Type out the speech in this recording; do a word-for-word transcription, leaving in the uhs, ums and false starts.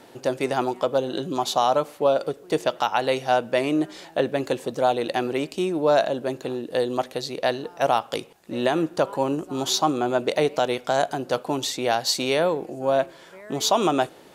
تنفيذها من قبل المصارف، واتفق عليها بين البنك الفيدرالي الأمريكي والبنك المركزي العراقي. لم تكن مصممة بأي طريقة أن تكون سياسية ومصممة